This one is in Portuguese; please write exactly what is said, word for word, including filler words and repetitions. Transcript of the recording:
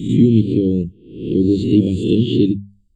filme que eu, eu gostei bastante, ele